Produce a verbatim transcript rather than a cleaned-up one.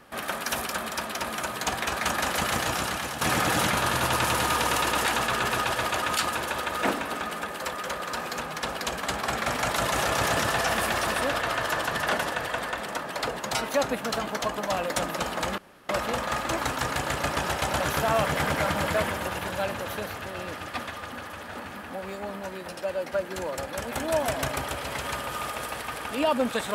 Byśmy tam popakowali, tam cała technika montażu, podciągali to wszystko i mówi, on mówi, gadać baby war. Ja mówię, no. I ja bym coś